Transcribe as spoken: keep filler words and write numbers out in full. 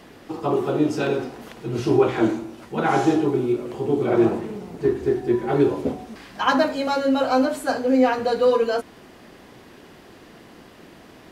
قبل قليل سالت انه شو هو الحل، وانا عديته بالخطوط العريضه تك تك تك عريضه. عدم ايمان المراه نفسها انه هي عندها دور ولا